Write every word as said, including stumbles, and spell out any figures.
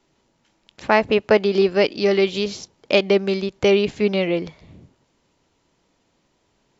five people delivered eulogies at the military funeral